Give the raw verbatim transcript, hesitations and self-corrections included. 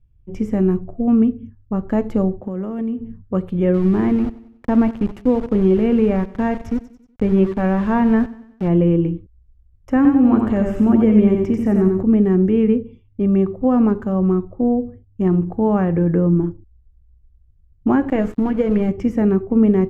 tisa na kumi wakati wa ukoloni wa Kijerumani kama kituo kwenye reli ya kati penye karakana ya reli. Tangu mwaka elfu moja mia tisa na kumi na mbili imekuwa makao makuu ya mkoa wa Dodoma. Mwaka elfu moja mia tisa na kumi na